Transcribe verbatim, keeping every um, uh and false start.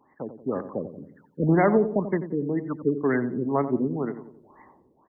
That's your question. And when I wrote something for a major paper in, in London, England,